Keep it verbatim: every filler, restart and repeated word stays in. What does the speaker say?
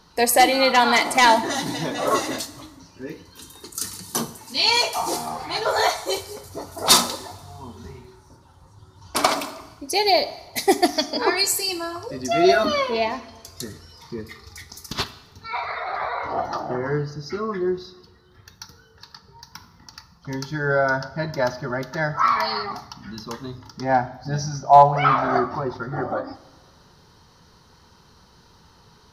They're setting it on that towel. Nick? Nick! Oh, man. You did it. I already see Mom. Did you video? Yeah. Okay, good. There's the cylinders. Here's your uh, head gasket right there. This whole thing? Yeah, this is all we need to replace right here, but